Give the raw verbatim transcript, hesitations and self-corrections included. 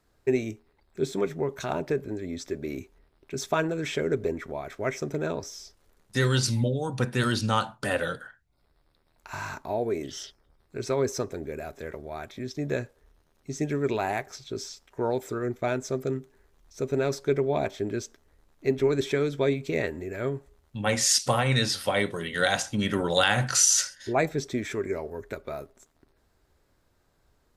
There's so much more content than there used to be. Just find another show to binge watch. Watch something else. There is more, but there is not better. Ah, always. There's always something good out there to watch. You just need to you just need to relax, just scroll through and find something something else good to watch and just enjoy the shows while you can, you know? My spine is vibrating. You're asking me to relax? Life is too short to get all worked up about